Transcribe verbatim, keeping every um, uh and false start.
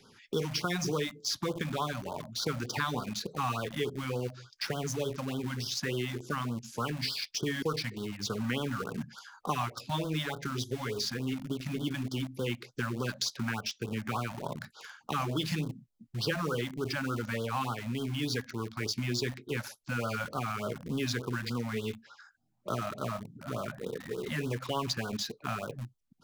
It'll translate spoken dialogue, so the talent. Uh, it will translate the language, say, from French to Portuguese or Mandarin, uh, clone the actor's voice, and we can even deepfake their lips to match the new dialogue. Uh, we can generate, with generative A I, new music to replace music if the uh, music originally uh, uh, uh, in the content uh,